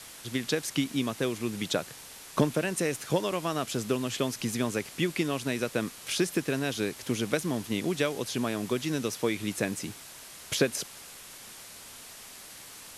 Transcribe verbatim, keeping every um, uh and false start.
Wilczewski i Mateusz Ludwiczak. Konferencja jest honorowana przez Dolnośląski Związek Piłki Nożnej, zatem wszyscy trenerzy, którzy wezmą w niej udział, otrzymają godziny do swoich licencji. Przed